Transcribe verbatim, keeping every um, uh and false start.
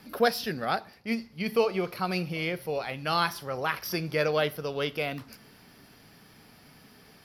Question, right? You you thought you were coming here for a nice, relaxing getaway for the weekend.